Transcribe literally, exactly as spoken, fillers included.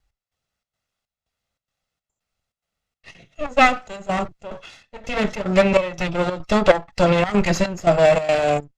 Esatto, esatto. E ti metti a vendere i tuoi prodotti autoctoni anche senza avere